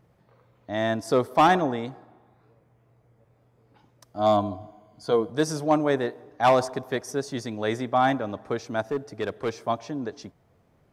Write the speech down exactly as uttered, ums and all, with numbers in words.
And so finally, um, so this is one way that Alice could fix this, using lazy bind on the push method to get a push function that she